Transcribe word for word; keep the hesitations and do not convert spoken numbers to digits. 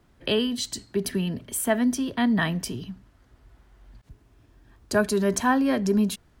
aged between seventy and ninety. Doctor Natalia Dimitrieva